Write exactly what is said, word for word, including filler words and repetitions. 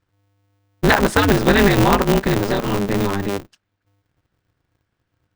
لا بس انا بالنسبه لي نيمار ممكن يبقى زي رونالدينيو عادي.